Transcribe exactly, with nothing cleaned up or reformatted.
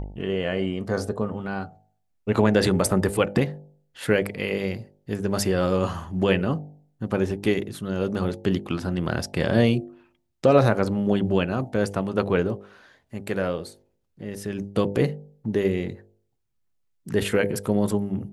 Eh, ahí empezaste con una recomendación bastante fuerte. Shrek eh, es demasiado bueno. Me parece que es una de las mejores películas animadas que hay. Toda la saga es muy buena, pero estamos de acuerdo en que la dos es el tope de, de Shrek. Es como su